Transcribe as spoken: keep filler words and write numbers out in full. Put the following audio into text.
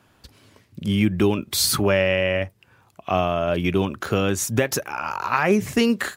you don't swear, uh, you don't curse. That I think